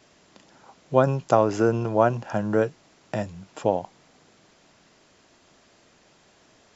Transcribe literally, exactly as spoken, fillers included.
one thousand one hundred and four